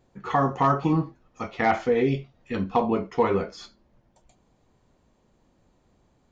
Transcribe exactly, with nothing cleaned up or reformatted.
car parking, a cafe, and public toilets.